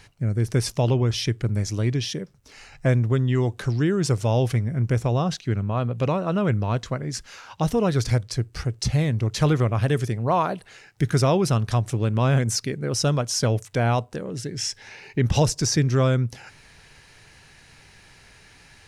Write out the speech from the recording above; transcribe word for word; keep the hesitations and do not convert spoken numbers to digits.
You know, there's there's followership and there's leadership. And when your career is evolving, and Beth, I'll ask you in a moment, but I, I know in my twenties, I thought I just had to pretend or tell everyone I had everything right because I was uncomfortable in my own skin. There was so much self-doubt. There was this imposter syndrome.